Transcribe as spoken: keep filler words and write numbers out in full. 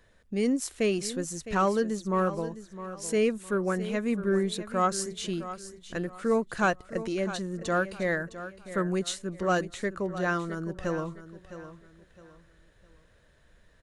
Min's face was as pallid as marble, save for one heavy bruise across the cheek and a cruel cut at the edge of the dark hair, from which the blood trickled down on the pillow.